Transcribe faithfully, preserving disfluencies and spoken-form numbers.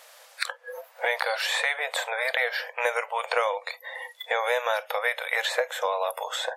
Vienkārši sievietes un vīrieši nevar būt draugi, jo vienmēr pa vidu ir seksuālā puse.